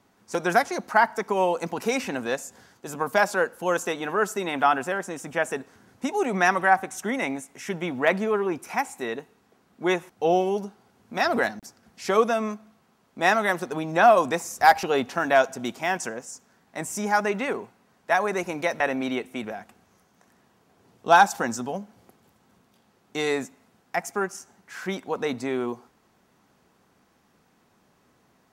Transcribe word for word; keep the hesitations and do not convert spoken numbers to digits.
So there's actually a practical implication of this. There's a professor at Florida State University named Anders Ericsson who suggested people who do mammographic screenings should be regularly tested with old mammograms. Show them mammograms that we know this actually turned out to be cancerous and see how they do. That way they can get that immediate feedback. Last principle is experts treat what they do